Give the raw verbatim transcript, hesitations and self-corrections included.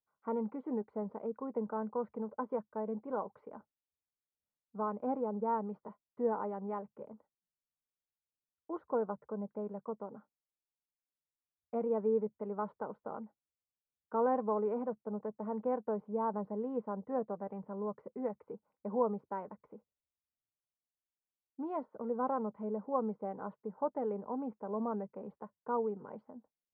Hänen kysymyksensä ei kuitenkaan koskenut asiakkaiden tilauksia, vaan Erjan jäämistä työajan jälkeen. Uskoivatko ne teillä kotona? Erja viivytteli vastaustaan. Kalervo oli ehdottanut, että hän kertoisi jäävänsä Liisan työtoverinsa luokse yöksi ja huomispäiväksi. Mies oli varannut heille huomiseen asti hotellin omista lomamökeistä kauimmaisen.